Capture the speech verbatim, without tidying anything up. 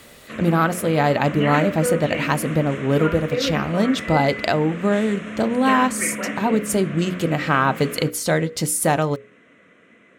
I mean, honestly, I'd, I'd be lying if I said that it hasn't been a little bit of a challenge, but over the last, I would say, week and a half, it's, it's started to settle